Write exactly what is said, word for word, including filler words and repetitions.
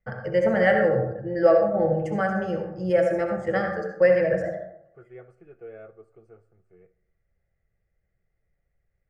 De esa manera lo, lo hago como mucho más mío y así me ha funcionado, entonces puede llegar a ser. Pues digamos que yo te voy a dar dos consejos en ese,